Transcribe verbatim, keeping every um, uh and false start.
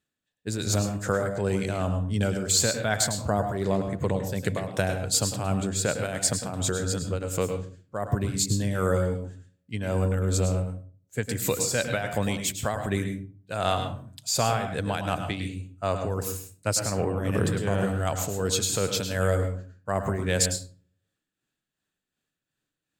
is it zoned correctly? Um, you know, there's setbacks on property. A lot of people don't think about that, but sometimes there's setbacks, sometimes there isn't. But if a property's narrow, you know, and there's a fifty foot setback on each property uh, side, it might not be uh, worth. That's kind of what we ran into probably on Route Four. It's just such a narrow property that's